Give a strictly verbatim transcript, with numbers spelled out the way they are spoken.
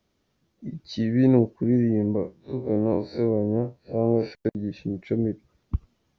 Ikibi ni ukuririmba, utukana, usebanya cyangwa se wigisha imico mibi.